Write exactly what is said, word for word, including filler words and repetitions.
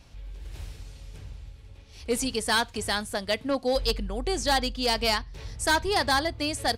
इसी के साथ किसान संगठनों को एक नोटिस जारी किया गया। साथ ही अदालत ने सरकार